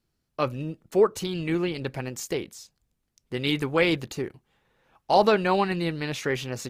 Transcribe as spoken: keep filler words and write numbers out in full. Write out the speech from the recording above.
of fourteen newly independent states. They need to weigh the two. Although no one in the administration has